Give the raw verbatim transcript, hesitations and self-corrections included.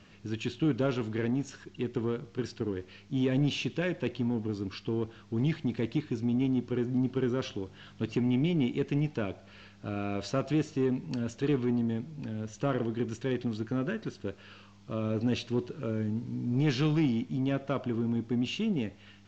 и зачастую даже в границах этого пристроя. И они считают таким образом, что у них никаких изменений не произошло. Но тем не менее это не так. В соответствии с требованиями старого градостроительного законодательства, значит, вот нежилые и неотапливаемые помещения